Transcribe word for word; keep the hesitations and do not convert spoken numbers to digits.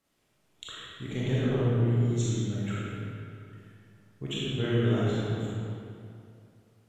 You can get around very easily by train, which is very relaxed and comfortable.